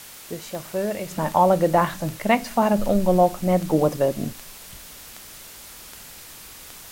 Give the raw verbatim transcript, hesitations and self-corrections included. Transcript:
De sjauffeur is nei alle gedachten krekt foar it ûngelok net goed wurden.